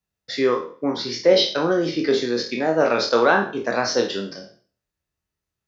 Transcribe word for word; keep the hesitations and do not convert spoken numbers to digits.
L'edificació consisteix en una edificació destinada a restaurant i terrassa adjunta.